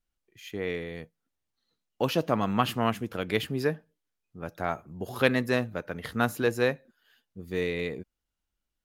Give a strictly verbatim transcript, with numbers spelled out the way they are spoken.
שאו שאתה ממש ממש מתרגש מזה, ואתה בוחן את זה, ואתה נכנס לזה, ו...